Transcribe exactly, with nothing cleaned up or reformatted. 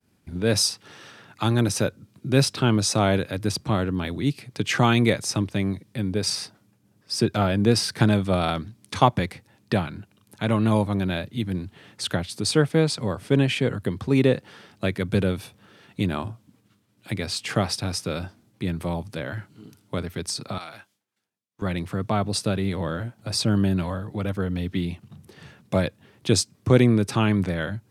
This, I'm going to set this time aside at this part of my week to try and get something in this uh, in this kind of uh, topic done. I don't know if I'm going to even scratch the surface or finish it or complete it. Like a bit of, you know, I guess trust has to be involved there, whether if it's uh, writing for a Bible study or a sermon or whatever it may be. But just putting the time there